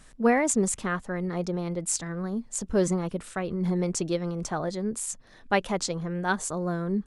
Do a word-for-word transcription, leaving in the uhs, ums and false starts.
"Where is Miss Catherine?" I demanded sternly, supposing I could frighten him into giving intelligence by catching him thus alone.